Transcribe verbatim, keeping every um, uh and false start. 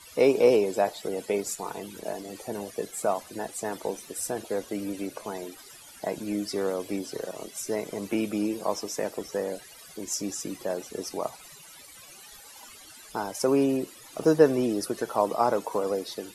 A A is actually a baseline, an antenna with itself, and that samples the center of the U V plane at U zero, V zero. And B B also samples there, and C C does as well. Uh, so we, other than these, which are called autocorrelation,